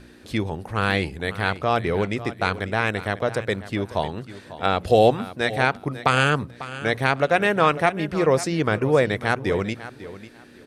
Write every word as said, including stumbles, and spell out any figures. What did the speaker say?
คิวของใครนะครับก็เดี๋ยววันนี้ติดตามกันได้นะครับก็จะเป็นคิวของอ่าผมนะครับคุณปาล์มนะครับแล้วก็แน่นอนครับมีพี่โรซี่มาด้วยนะครับเดี๋ยววันนี้